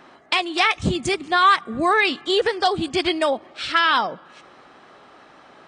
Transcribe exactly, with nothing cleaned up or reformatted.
And yet he did not worry, even though he didn't know how.